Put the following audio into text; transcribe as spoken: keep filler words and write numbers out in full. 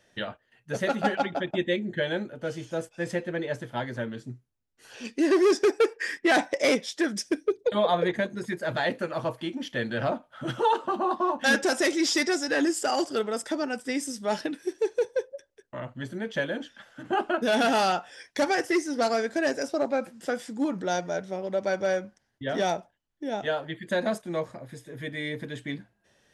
Ja, das hätte ich mir übrigens bei dir denken können, dass ich das, das hätte meine erste Frage sein müssen. Ja, ey, stimmt. So, aber wir könnten das jetzt erweitern, auch auf Gegenstände, ha? Äh, tatsächlich steht das in der Liste auch drin, aber das kann man als nächstes machen. Ah, willst du eine Challenge? Ja, können wir als nächstes machen, aber wir können jetzt erstmal noch bei, bei Figuren bleiben einfach oder bei, bei, Ja? ja, ja. Ja, wie viel Zeit hast du noch für, für die, für das Spiel?